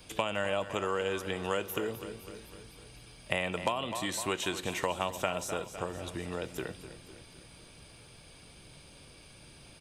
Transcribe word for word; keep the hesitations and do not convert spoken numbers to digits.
binary output array is being read through, and the bottom two switches control how fast that program is being read through.